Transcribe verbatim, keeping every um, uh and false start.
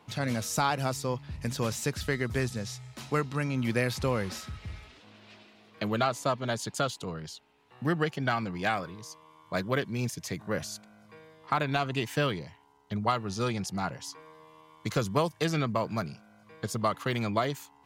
turning a side hustle into a six-figure business. We're bringing you their stories. And we're not stopping at success stories. We're breaking down the realities, like what it means to take risk, how to navigate failure, and why resilience matters. Because wealth isn't about money. It's about creating a life